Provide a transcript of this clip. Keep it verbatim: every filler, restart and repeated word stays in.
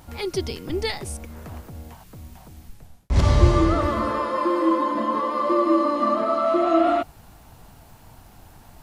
Entertainment Desk.